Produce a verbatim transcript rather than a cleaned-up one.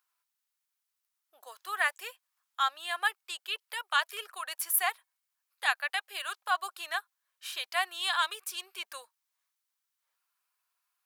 গত রাতে আমি আমার টিকিটটা বাতিল করেছি স্যার। টাকাটা ফেরত পাবো কিনা সেটা নিয়ে আমি চিন্তিত।